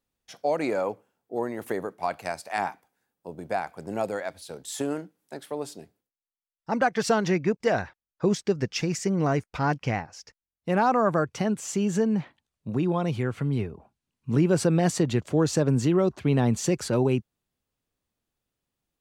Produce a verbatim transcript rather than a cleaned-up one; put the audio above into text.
audio or in your favorite podcast app. We'll be back with another episode soon. Thanks for listening. I'm Doctor Sanjay Gupta, host of the Chasing Life podcast. In honor of our tenth season, we want to hear from you. Leave us a message at four seven zero, three nine six, zero eight